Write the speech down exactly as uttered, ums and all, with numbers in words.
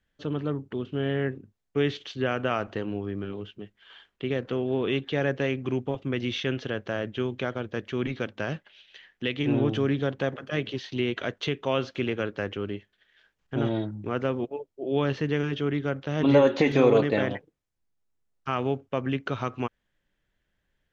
सा मतलब उसमें ट्विस्ट ज्यादा आते हैं मूवी में उसमें। ठीक है, तो वो एक क्या रहता है, एक ग्रुप ऑफ मैजिशियंस रहता है जो क्या करता है, चोरी करता है। लेकिन वो हम्म। चोरी करता है पता है किस लिए, एक अच्छे कॉज के लिए करता है चोरी, है ना। हम्म। मतलब वो वो ऐसे जगह चोरी करता है मतलब जिन अच्छे चोर लोगों ने होते हैं वो। पहले, हाँ वो पब्लिक का हक